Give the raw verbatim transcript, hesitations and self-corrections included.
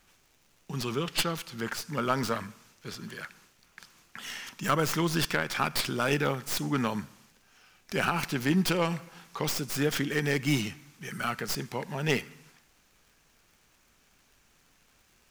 Unsere Wirtschaft wächst nur langsam, wissen wir. Die Arbeitslosigkeit hat leider zugenommen. Der harte Winter kostet sehr viel Energie. Wir merken es im Portemonnaie.